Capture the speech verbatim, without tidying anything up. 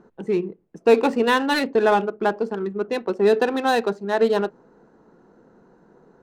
Sí, estoy cocinando y estoy lavando platos al mismo tiempo. O sea, yo termino de cocinar y ya no